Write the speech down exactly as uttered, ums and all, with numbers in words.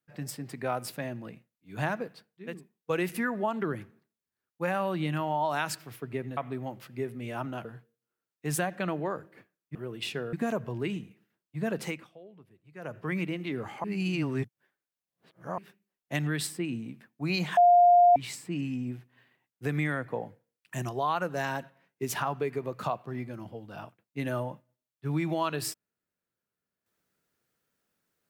acceptance into God's family, you have it. But if you're wondering, well, you know, I'll ask for forgiveness, probably won't forgive me, I'm not sure. Is that going to work? You're really sure. You got to believe. You got to take hold of it. You got to bring it into your heart and receive. We have to receive the miracle. And a lot of that is how big of a cup are you going to hold out? You know, do we want to